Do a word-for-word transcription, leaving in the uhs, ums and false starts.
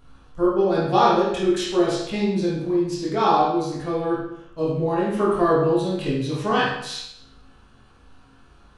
Purple and violet, to express kings and queens to God, was the color of mourning for cardinals and kings of France.